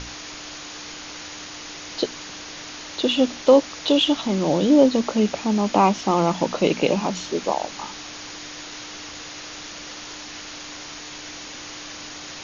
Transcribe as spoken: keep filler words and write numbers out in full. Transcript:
就是都就是很容易的就可以看到大象，然后可以给它洗澡嘛。